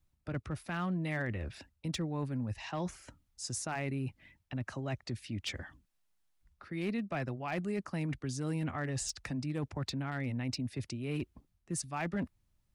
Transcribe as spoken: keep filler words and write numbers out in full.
but a profound narrative interwoven with health, society, and a collective future. Created by the widely acclaimed Brazilian artist Candido Portinari in nineteen fifty-eight, this vibrant